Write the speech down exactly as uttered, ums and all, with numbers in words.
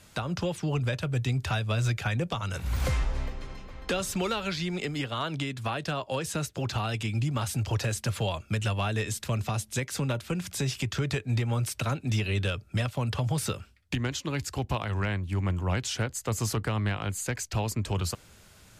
Da am Tor fuhren wetterbedingt teilweise keine Bahnen. Das Mullah-Regime im Iran geht weiter äußerst brutal gegen die Massenproteste vor. Mittlerweile ist von fast sechshundertfünfzig getöteten Demonstranten die Rede. Mehr von Tom Husse. Die Menschenrechtsgruppe Iran Human Rights schätzt, dass es sogar mehr als sechstausend Todes